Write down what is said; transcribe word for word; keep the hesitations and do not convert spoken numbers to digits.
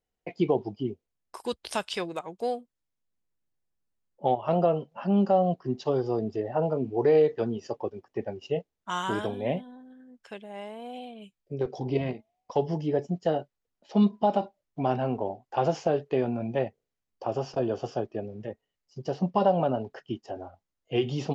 새끼 거북이. 그것도 다 기억나고. 어, 한강, 한강 근처에서 이제 한강 모래변이 있었거든, 그때 당시에. 우리 아, 동네에. 그래. 근데 거기에 거북이가 진짜 손바닥만한 거, 다섯 살 때였는데, 다섯 살, 여섯 살 때였는데, 진짜 손바닥만한 크기 있잖아. 애기